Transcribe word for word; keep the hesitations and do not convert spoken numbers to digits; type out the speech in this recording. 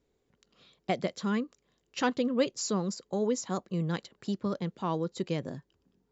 At that time chanting red songs always helped unite people and power together.